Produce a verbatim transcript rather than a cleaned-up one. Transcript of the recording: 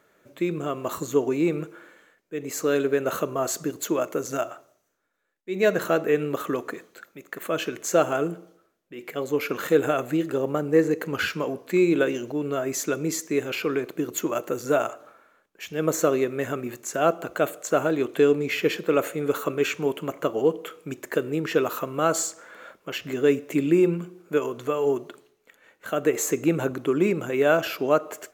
המחזוריים בין ישראל לבין החמאס ברצועת עזה. בעניין אחד אין מחלוקת. מתקפה של צה"ל, בעיקר זו של חיל האוויר, גרמה נזק משמעותי לארגון האסלאמיסטי השולט ברצועת עזה. ב-שנים עשר ימי המבצע תקף צה"ל יותר מ-ששת אלפים וחמש מאות מטרות, מתקנים של החמאס, משגרי טילים ועוד ועוד. אחד ההישגים הגדולים היה שורת